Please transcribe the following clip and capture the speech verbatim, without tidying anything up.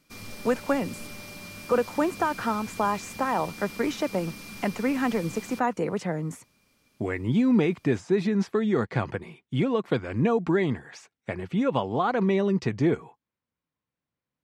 with Quince. Go to quince.com slash style for free shipping and three sixty-five day returns. When you make decisions for your company, you look for the no-brainers. And if you have a lot of mailing to do,